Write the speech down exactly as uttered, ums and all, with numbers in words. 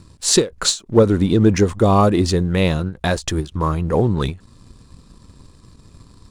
six. Whether the image of God is in man as to his mind only.